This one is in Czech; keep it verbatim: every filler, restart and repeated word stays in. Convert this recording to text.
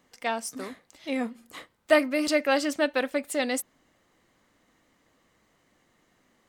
podcastu, jo. tak bych řekla, že jsme perfekcionist.